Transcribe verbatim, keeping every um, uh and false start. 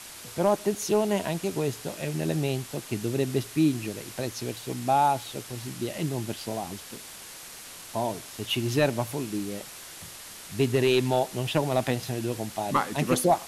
Però attenzione, anche questo è un elemento che dovrebbe spingere i prezzi verso il basso e così via, e non verso l'alto. Poi, se ci riserva follie, vedremo, non so come la pensano i due compagni. Ma anche posso... qua